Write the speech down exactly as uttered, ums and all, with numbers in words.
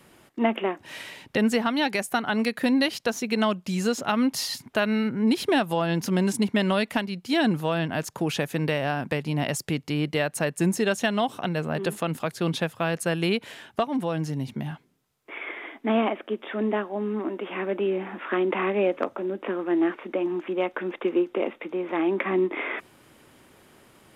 Na klar. Denn Sie haben ja gestern angekündigt, dass Sie genau dieses Amt dann nicht mehr wollen, zumindest nicht mehr neu kandidieren wollen als Co-Chefin der Berliner S P D. Derzeit sind Sie das ja noch an der Seite mhm. von Fraktionschef Raed Saleh. Warum wollen Sie nicht mehr? Naja, es geht schon darum, und ich habe die freien Tage jetzt auch genutzt, darüber nachzudenken, wie der künftige Weg der S P D sein kann.